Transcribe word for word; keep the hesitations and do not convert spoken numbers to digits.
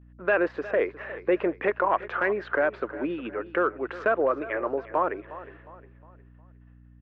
That is to say, they can pick off tiny scraps of weed or dirt which settle on the animal's body.